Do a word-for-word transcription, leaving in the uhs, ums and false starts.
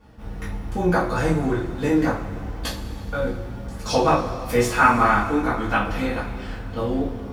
พุ่งกับก็ให้กูเล่นกับเออเขาแบบเฟซไทม์มาพุ่งกับอยู่ต่างประเทศอ่ะแล้ว